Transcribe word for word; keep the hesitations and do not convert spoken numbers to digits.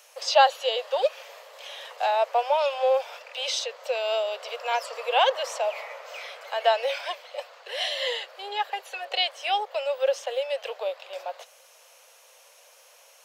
Сейчас я иду, по-моему, пишет девятнадцать градусов на данный момент. И ехать смотреть елку, но в Иерусалиме другой климат.